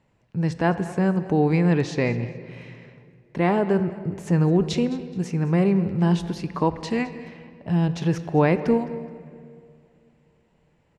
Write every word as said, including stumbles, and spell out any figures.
нещата са наполовина решени. Трябва да се научим да си намерим нашето си копче, а, чрез което